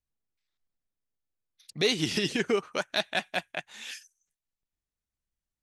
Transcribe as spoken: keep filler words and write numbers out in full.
Berrio.